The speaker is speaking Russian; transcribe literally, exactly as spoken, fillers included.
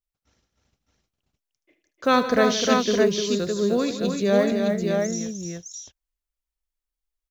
Как рассчитывается свой идеальный вес?